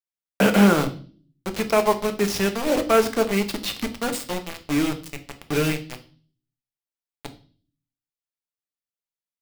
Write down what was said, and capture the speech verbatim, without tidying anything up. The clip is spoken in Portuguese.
o que estava acontecendo era basicamente a discriminação do Deus, assim, muito grande.